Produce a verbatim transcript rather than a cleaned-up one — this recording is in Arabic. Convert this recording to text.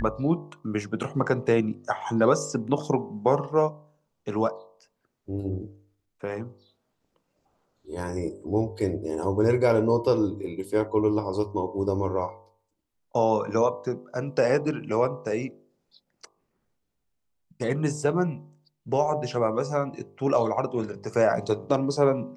ما تموت مش بتروح مكان تاني، احنا بس بنخرج بره الوقت. مم. فاهم؟ يعني ممكن، يعني هو بنرجع للنقطة اللي فيها كل اللحظات موجودة مرة واحدة. اه اللي هو بتبقى انت قادر، اللي هو انت ايه، كأن الزمن بعد شبه مثلا الطول او العرض والارتفاع. انت تقدر مثلا